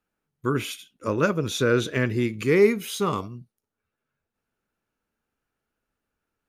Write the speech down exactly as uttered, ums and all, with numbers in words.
Verse eleven says, and he gave some